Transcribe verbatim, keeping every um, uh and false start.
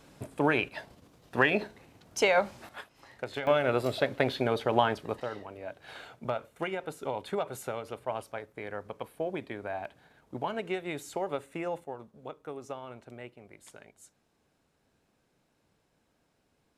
Three. Three? Two. Because Joanna doesn't think she knows her lines for the third one yet. But three episodes, well, two episodes of Frostbite Theater. But before we do that, we want to give you sort of a feel for what goes on into making these things.